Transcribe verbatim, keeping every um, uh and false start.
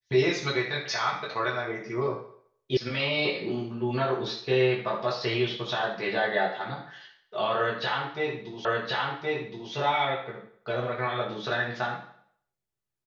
Space में गई थी, चांद पे थोड़े ना गई थी वो। इसमें लूनर उसके पर्पस से ही उसको शायद भेजा गया था ना। और चांद पे एक दूसरा चांद पे एक दूसरा कदम रखने वाला दूसरा इंसान।